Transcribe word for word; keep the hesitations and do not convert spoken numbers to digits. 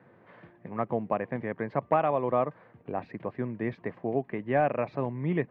en una comparecencia de prensa para valorar la situación de este fuego que ya ha arrasado mil hectáreas